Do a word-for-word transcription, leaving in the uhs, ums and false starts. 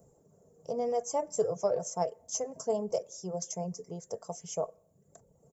In an attempt to avoid a fight, Chen claimed that he was trying to leave the coffee shop.